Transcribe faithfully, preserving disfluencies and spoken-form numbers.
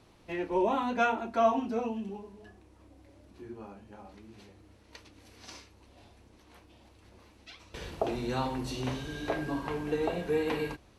一個話嘅講到我，對吧？有。你要寂寞離別。